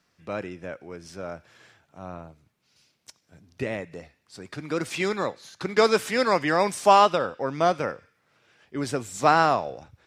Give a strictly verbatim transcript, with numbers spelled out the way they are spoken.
buddy that was uh, uh, dead. So he couldn't go to funerals. Couldn't go to the funeral of your own father or mother. It was a vow